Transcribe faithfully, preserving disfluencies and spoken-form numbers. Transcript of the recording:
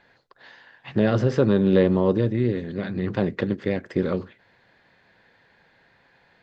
احنا اساسا المواضيع دي لا ننفع نتكلم فيها كتير قوي.